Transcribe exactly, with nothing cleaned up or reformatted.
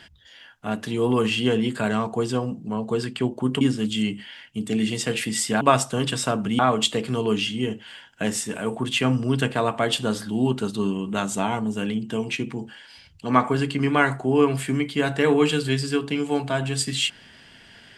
A trilogia ali, cara, é uma coisa, uma coisa que eu curto de inteligência artificial, bastante essa briga de tecnologia. Esse- Eu curtia muito aquela parte das lutas, do- das armas ali, então, tipo, é uma coisa que me marcou, é um filme que até hoje, às vezes, eu tenho vontade de assistir.